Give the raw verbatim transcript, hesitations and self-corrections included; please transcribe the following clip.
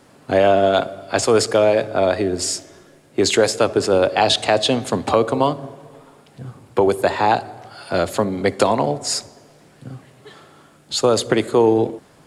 I, uh, I saw this guy, uh, he, was, he was dressed up as a Ash Ketchum from Pokemon, but with the hat uh, from McDonald's. So that's pretty cool.